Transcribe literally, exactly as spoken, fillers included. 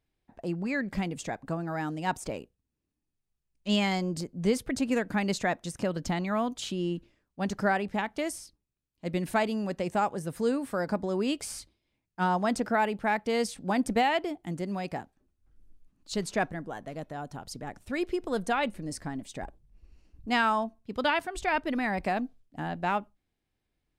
a weird kind of strep going around the upstate. And this particular kind of strep just killed a ten-year-old. She went to karate practice, had been fighting what they thought was the flu for a couple of weeks, uh, went to karate practice, went to bed, and didn't wake up. She had strep in her blood. They got the autopsy back. Three people have died from this kind of strep. Now, people die from strep in America uh, about